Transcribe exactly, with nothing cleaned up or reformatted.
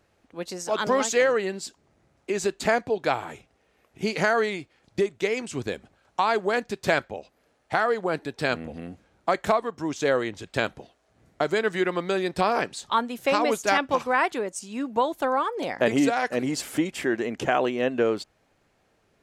which is. But Bruce Arians is a Temple guy. He Harry did games with him. I went to Temple. Harry went to Temple. Mm-hmm. I covered Bruce Arians at Temple. I've interviewed him a million times. On the famous Temple po- graduates, you both are on there. And exactly. He, and he's featured in Caliendo's